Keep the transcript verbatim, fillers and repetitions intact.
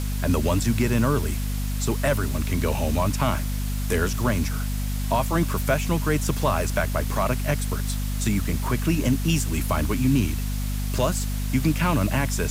and the ones who get in early so everyone can go home on time. There's Grainger, offering professional-grade supplies backed by product experts so you can quickly and easily find what you need. Plus, you can count on access